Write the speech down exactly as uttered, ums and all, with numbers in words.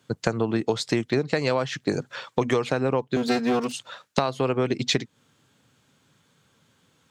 dolayı o site yüklenirken yavaş yüklenir. O görselleri optimize ediyoruz. Daha sonra böyle içerik